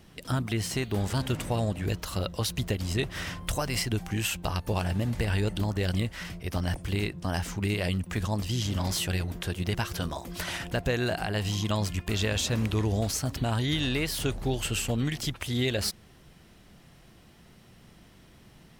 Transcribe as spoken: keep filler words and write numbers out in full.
Un blessé dont vingt-trois ont dû être hospitalisés, trois décès de plus par rapport à la même période l'an dernier et d'en appeler dans la foulée à une plus grande vigilance sur les routes du département. L'appel à la vigilance du P G H M d'Oloron-Sainte-Marie, les secours se sont multipliés la